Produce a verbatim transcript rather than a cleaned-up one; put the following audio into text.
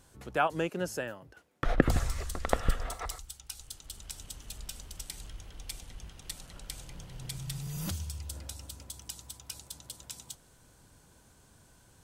without making a sound.